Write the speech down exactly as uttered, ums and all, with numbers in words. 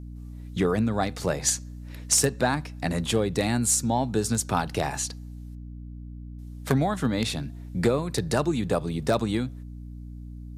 You're in the right place. Sit back and enjoy Dan's Small Business Podcast. For more information, go to w w w